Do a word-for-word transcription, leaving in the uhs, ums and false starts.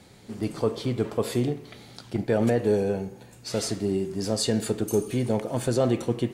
des croquis de profil qui me permettent de... Ça, c'est des, des anciennes photocopies. Donc, en faisant des croquis de